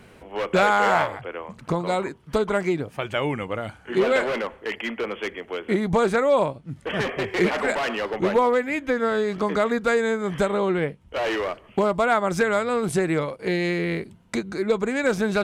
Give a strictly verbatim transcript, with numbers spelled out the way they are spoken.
Vos ah, pero con con... estoy tranquilo. Falta uno, pará. Y falta, bueno, el quinto no sé quién puede ser. ¿Y puede ser vos? acompaño, acompaño. Y vos veniste y con Carlito ahí te revolvés. Ahí va. Bueno, pará, Marcelo, hablando en serio. Eh, que, que, lo primero es sensación.